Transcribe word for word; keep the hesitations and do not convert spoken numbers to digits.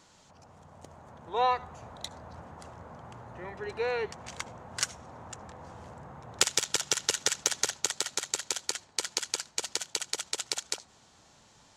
Locked. Doing pretty good.